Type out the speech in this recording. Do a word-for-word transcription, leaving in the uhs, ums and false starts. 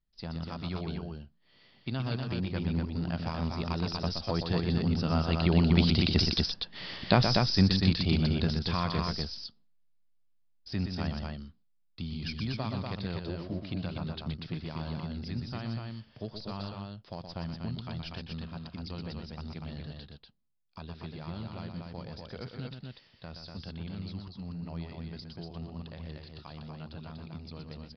Sie haben Ravioli. Innerhalb weniger Minuten erfahren Sie alles, was heute in unserer Region wichtig ist. Das sind die Themen des Tages. Sinsheim. Die Spielwarenkette Rofu Kinderland mit Filialen in Sinsheim, Bruchsal, Pforzheim und Rheinstetten hat Insolvenz angemeldet. Alle Filialen bleiben vorerst geöffnet. Das Unternehmen sucht nun neue Investoren und erhält drei Monate lang Insolvenz.